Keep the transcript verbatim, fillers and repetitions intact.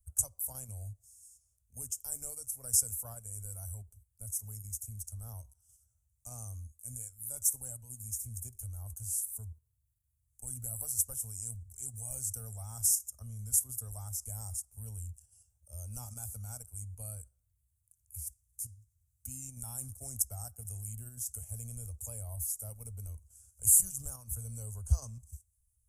Cup final, which I know that's what I said Friday, that I hope that's the way these teams come out. Um, and they, that's the way I believe these teams did come out, because for Olympiacos especially, it it was their last, I mean, this was their last gasp, really. Uh, not mathematically, but to be nine points back of the leaders heading into the playoffs, that would have been a, a huge mountain for them to overcome.